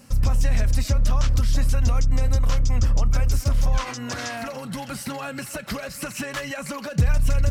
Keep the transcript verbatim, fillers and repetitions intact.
Passt ja heftig on top, du stehst den Leuten in den Rücken und bettest nach vorne. Flo, du bist nur ein Mister Krabs, das Szene, ja sogar der hat seine